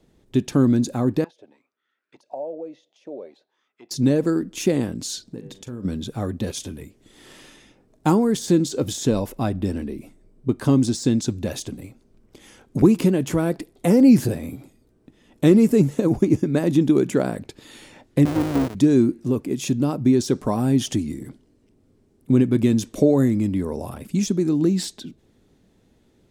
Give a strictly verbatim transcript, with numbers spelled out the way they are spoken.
determines our destiny. It's always choice. It's never chance that determines our destiny. Our sense of self-identity becomes a sense of destiny. We can attract anything, anything that we imagine to attract. And when we do, look, it should not be a surprise to you when it begins pouring into your life. You should be the least